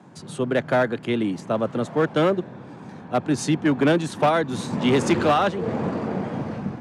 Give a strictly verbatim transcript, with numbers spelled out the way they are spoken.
sobre a carga que ele estava transportando. A princípio, grandes fardos de reciclagem.